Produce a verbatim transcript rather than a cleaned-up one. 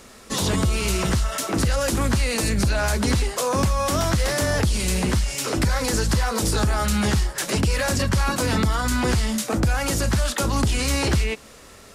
Шаги, делай круги, зигзаги. О, yeah. Пока не затянутся раны, беги ради папы и мамы, пока не сотрешь каблуки.